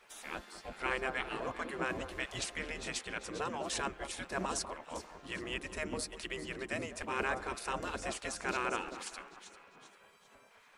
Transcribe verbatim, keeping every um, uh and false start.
Ukrayna ve Avrupa Güvenlik ve İşbirliği Teşkilatı'ndan oluşan Üçlü Temas Grubu, yirmi yedi Temmuz iki bin yirmi'den itibaren kapsamlı ateşkes kararı almıştı.